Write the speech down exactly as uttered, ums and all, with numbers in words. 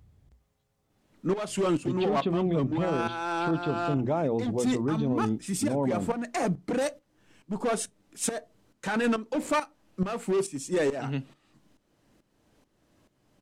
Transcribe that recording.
No was one so no wa Church of Saint Giles was originally Norman. Because say can offer mafuosis yeah yeah